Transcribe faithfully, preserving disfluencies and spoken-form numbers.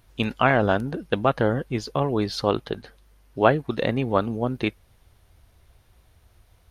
In Ireland, the butter is always salted. Why would anyone want it?